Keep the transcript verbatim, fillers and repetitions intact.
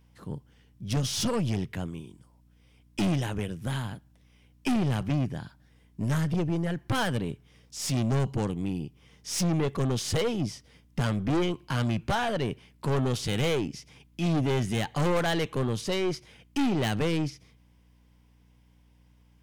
Dijo, yo soy el camino y la verdad y la vida. Nadie viene al Padre sino por mí. Si me conocéis, también a mi Padre conoceréis. Y desde ahora le conocéis y la veis